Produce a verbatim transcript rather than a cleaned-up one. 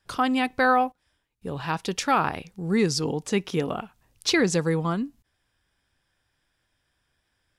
cognac barrel, you'll have to try Riazul tequila. Cheers, everyone.